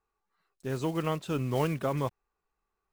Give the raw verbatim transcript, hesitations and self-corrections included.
Der sogenannte neun Gamme